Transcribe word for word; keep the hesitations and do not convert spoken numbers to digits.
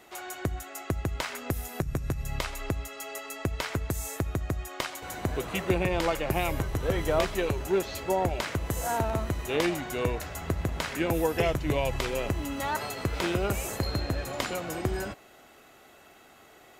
But keep your hand like a hammer. There you go. Make your wrist strong. Oh. There you go. You don't work out too often, huh? No. See that? Come here.